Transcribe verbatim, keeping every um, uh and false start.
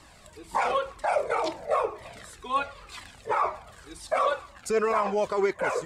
It's good. It's good. It's good. Turn around and walk away, Chris.